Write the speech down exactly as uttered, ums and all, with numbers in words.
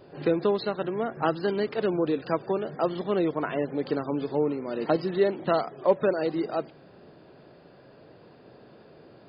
كم توسخ دما أبزن نيكر موديل كابكون أبزخونه يكون عينت مكينة خمسة خوني مالك. هجزين تا open I D